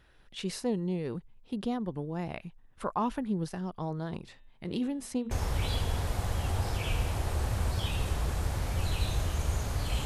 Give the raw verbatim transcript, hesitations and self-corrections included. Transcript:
She soon knew he gambled away, for often he was out all night, and even seemed